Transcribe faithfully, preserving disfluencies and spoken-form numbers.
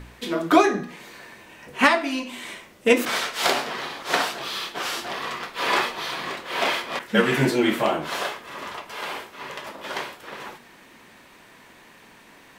I'm good, happy, and everything's gonna be fine.